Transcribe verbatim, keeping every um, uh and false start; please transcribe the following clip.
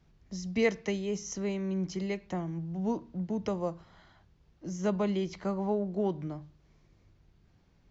сбер то есть своим интеллектом бутово заболеть кого угодно